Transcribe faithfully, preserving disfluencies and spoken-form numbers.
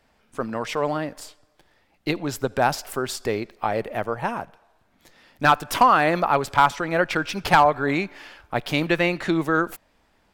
from North Shore Alliance. It was the best first date I had ever had. Now, at the time, I was pastoring at our church in Calgary. I came to Vancouver.